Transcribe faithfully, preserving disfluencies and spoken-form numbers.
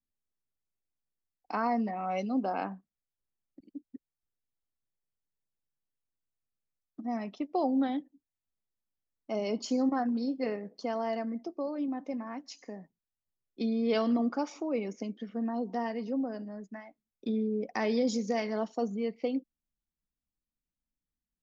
Ah, não, aí não dá. Ah, que bom, né? É, eu tinha uma amiga que ela era muito boa em matemática e eu nunca fui, eu sempre fui mais da área de humanas, né? E aí a Gisele, ela fazia sempre